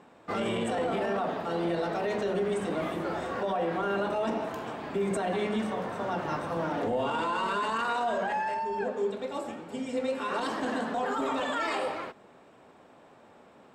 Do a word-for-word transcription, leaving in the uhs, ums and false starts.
ดีใจที่ได้แบบมาเรียนแล้วก็ได้เจอพี่ๆศิลปินบ่อยมากแล้วก็ดีใจที่พี่เขาเข้ามาทักเข้ามาว้าวแต่หนูหนูจะไม่เข้าสิงพี่ใช่ไหมคะตอนคุยกันเนี่ย